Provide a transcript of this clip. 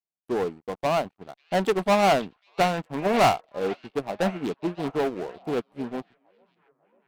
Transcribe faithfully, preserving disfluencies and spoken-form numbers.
做一个方案出来。但这个方案当然成功了，呃是最好，但是也不一定说我这个咨询公司